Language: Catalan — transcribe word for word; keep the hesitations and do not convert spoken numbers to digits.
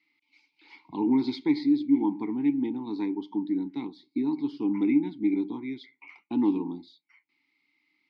Algunes espècies viuen permanentment en les aigües continentals i d'altres són marines migratòries anòdromes.